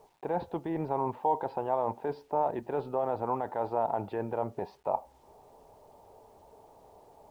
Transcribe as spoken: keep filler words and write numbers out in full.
Tres tupins en un foc assenyalen festa i tres dones en una casa engendren pesta.